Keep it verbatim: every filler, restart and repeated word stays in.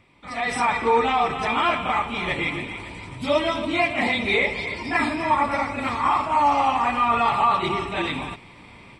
ऐसा टोला और जमात बाकी रहेगी जो लोग ये कहेंगे नहनु अदरकना आबाअना अला हादिहिल कलिमा,